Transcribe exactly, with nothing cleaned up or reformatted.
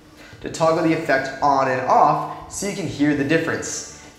to toggle the effect on and off so you can hear the difference.